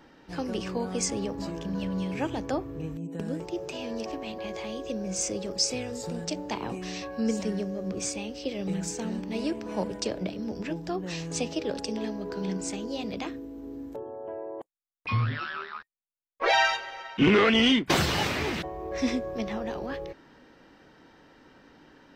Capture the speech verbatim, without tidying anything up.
không bị khô khi sử dụng kiềm dầu nhờn rất là tốt. Bước tiếp theo như các bạn đã thấy thì mình sử dụng serum tinh chất tạo. Mình thường dùng vào buổi sáng khi rửa mặt xong. Nó giúp hỗ trợ đẩy mụn rất tốt, sẽ khít lỗ chân lông và còn làm sáng da nữa đó. Nani? Mình hậu đậu quá.